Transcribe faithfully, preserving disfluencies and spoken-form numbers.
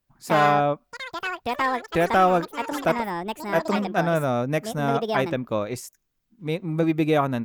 Sa tinatawag tinatawag tinatawag itong ano, no, next na itong item ano, no, next May na mabibigay ako item ko is may mabibigay ako ng